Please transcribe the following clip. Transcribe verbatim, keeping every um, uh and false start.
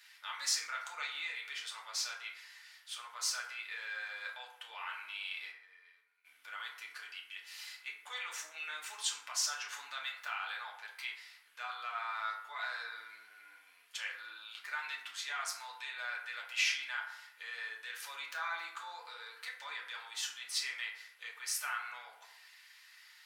A me sembra ancora ieri, invece sono passati, sono passati eh, otto anni, eh, veramente incredibile. E quello fu un, forse un passaggio fondamentale, no? Perché dalla, eh, cioè, il grande entusiasmo della, della piscina eh, del Foro Italico, eh, che poi abbiamo vissuto insieme eh, quest'anno.